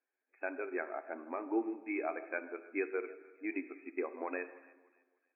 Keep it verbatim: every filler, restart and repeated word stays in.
Alexander yang akan manggung di Alexander Theatre, University of Monash.